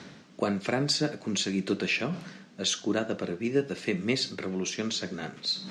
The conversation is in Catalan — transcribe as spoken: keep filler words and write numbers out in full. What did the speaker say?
Quan França aconseguí tot això, es curà de per vida de fer més revolucions sagnants.